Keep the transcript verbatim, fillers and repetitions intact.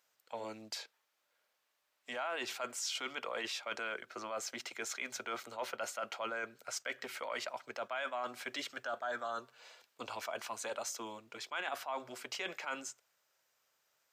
Und ja, ich fand es schön, mit euch heute über sowas Wichtiges reden zu dürfen. Hoffe, dass da tolle Aspekte für euch auch mit dabei waren, für dich mit dabei waren. Und hoffe einfach sehr, dass du durch meine Erfahrung profitieren kannst.